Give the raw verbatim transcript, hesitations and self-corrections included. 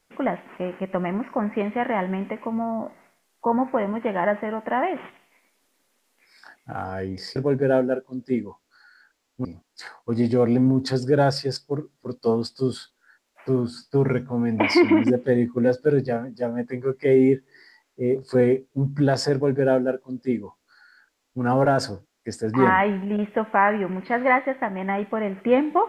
que, que tomemos conciencia realmente cómo, cómo podemos llegar a ser otra vez. Ay, sí, volver a hablar contigo. Oye, Yorle, muchas gracias por, por todos tus, tus, tus recomendaciones de películas, pero ya, ya me tengo que ir. Eh, fue un placer volver a hablar contigo. Un abrazo, que estés bien. Ay, listo, Fabio. Muchas gracias también ahí por el tiempo.